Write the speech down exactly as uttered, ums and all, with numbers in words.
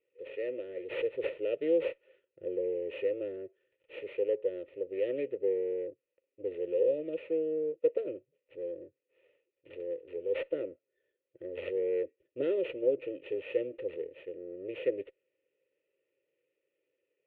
בשם היוספוס פלביוס, על שם השושלת הפלביאנית, וזה לא משהו קטן, זה, זה, זה לא סתם. אז מה המשמעות של, של שם כזה, של מי שמת...